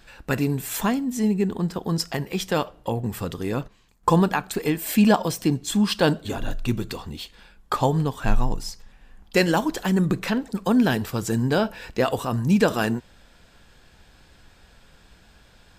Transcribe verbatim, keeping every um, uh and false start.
Bei den Feinsinnigen unter uns ein echter Augenverdreher, kommen aktuell viele aus dem Zustand, ja, das gibt es doch nicht, kaum noch heraus. Denn laut einem bekannten Online-Versender, der auch am Niederrhein